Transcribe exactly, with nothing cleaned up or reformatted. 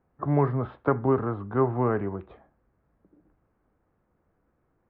Как можно с тобой разговаривать?